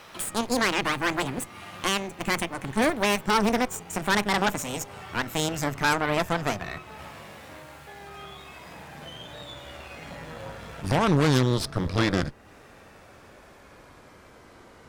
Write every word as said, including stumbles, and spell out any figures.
in E minor by Vaughan Williams, and the concert will conclude with Paul Hindemith's Symphonic Metamorphoses on themes of Carl Maria von Weber. Vaughan Williams completed